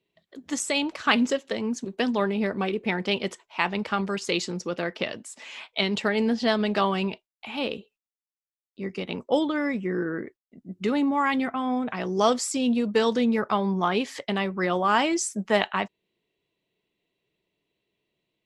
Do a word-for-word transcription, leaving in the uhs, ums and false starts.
the same kinds of things we've been learning here at Mighty Parenting. It's having conversations with our kids and turning them to them and going, hey, you're getting older, you're doing more on your own. I love seeing you building your own life. And I realize that I've